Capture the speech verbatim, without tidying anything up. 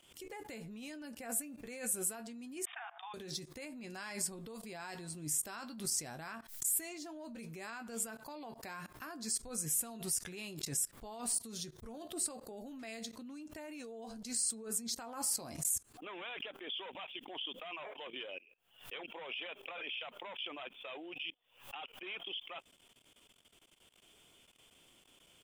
que determina que as empresas administradoras de terminais rodoviários no estado do Ceará sejam obrigadas a colocar à disposição dos clientes postos de pronto-socorro médico no interior de suas instalações. Não é que a pessoa vá se consultar na rodoviária. É um projeto para deixar profissionais de saúde atentos para